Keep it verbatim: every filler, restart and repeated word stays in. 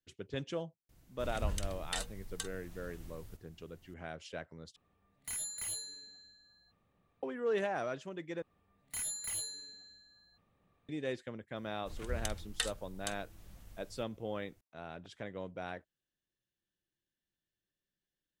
potential, but I don't know. I think it's a very, very low potential that you have Shaq on this. What we really have, I just wanted to get it. Any day's coming to come out, so we're gonna have some stuff on that at some point. Uh, just kind of going back.